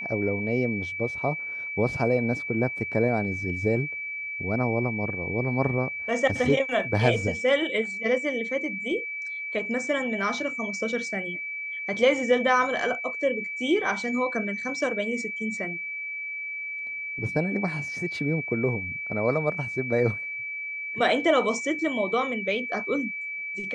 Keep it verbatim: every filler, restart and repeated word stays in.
او لو نايم مش بصحى، واصحى الاقي الناس كلها بتتكلم عن الزلزال، وانا ولا مرة ولا مرة بس حسيت افهمك، يعني بهزة. السلسال الزلازل اللي فاتت دي كانت مثلا من عشرة خمستاشر ثانية. هتلاقي الزلزال ده عمل قلق اكتر بكتير عشان هو كان من خمسة وأربعين ل ستين ثانية. بس انا ليه ما حسيتش بيهم كلهم؟ انا ولا مرة حسيت بأي. ما انت لو بصيت للموضوع من بعيد هتقول دي